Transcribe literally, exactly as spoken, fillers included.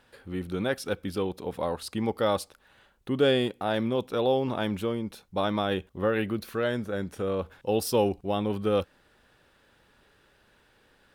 with the next episode of our Skimocast. Today I'm not alone, I'm joined by my very good friend and uh, also one of the